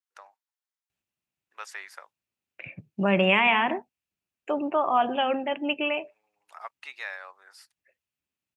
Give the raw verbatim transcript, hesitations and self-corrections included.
सकता हूँ, बस यही सब। बढ़िया यार, तुम तो ऑलराउंडर निकले। आपकी क्या है हॉबीज?